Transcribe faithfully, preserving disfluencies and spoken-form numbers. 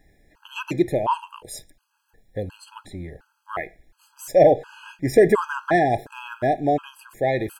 guitars have a year, right? So you start doing that math, that Monday through Friday